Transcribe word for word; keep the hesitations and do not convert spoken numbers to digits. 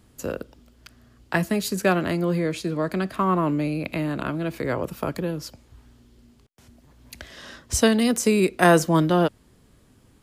it. I think she's got an angle here. She's working a con on me, and I'm going to figure out what the fuck it is. So Nancy, as one does,